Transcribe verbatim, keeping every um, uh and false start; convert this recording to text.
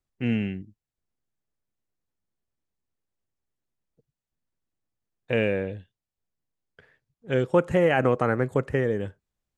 อืมเออเออโคตรเท่อาโนตอนนั้นแม่งโคตรเท่เลยนะ